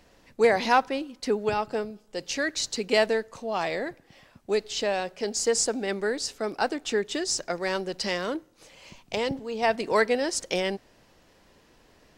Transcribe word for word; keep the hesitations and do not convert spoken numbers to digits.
We are happy to welcome the Church Together Choir, which uh, consists of members from other churches around the town. And we have the organist and